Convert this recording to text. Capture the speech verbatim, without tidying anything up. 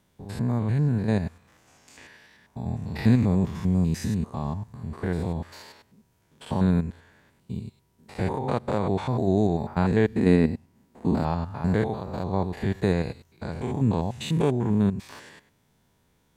생각을 했는데 어, 되는 경우도 분명히 있으니까 그래서 저는 이 될 것 같다고 하고 안 될 때보다 안 될 것 같다고 하고 될 때 조금 더 심적으로는